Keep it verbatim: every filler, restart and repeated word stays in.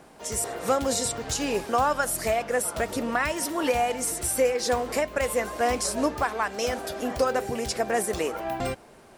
Vamos discutir novas regras para que mais mulheres sejam representantes no parlamento em toda a política brasileira.